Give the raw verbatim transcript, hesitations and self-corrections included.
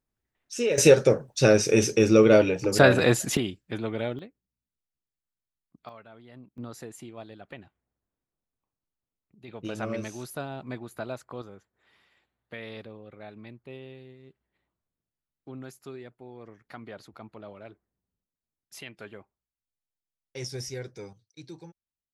Sí, es cierto. O sea, es, es, es lograble, es O sea, es, lograble. es- sí, es lograble. Ahora bien, no sé si vale la pena. Digo, Y pues a no mí me es. gusta, me gustan las cosas, pero realmente uno estudia por cambiar su campo laboral, siento yo. Eso es cierto. ¿Y tú cómo?